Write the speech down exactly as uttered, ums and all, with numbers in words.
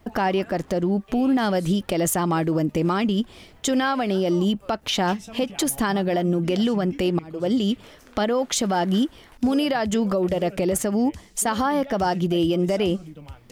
ಕಾರ್ಯಕರ್ತರು ಪೂರ್ಣಾವಧಿ ಕೆಲಸ ಮಾಡುವಂತೆ ಮಾಡಿ ಚುನಾವಣೆಯಲ್ಲಿ ಪಕ್ಷ ಹೆಚ್ಚು ಸ್ಥಾನಗಳನ್ನು ಗೆಲ್ಲುವಂತೆ ಮಾಡುವಲ್ಲಿ ಪರೋಕ್ಷವಾಗಿ ಮುನಿರಾಜು ಗೌಡರ ಕೆಲಸವೂ ಸಹಾಯಕವಾಗಿದೆ ಎಂದರೆ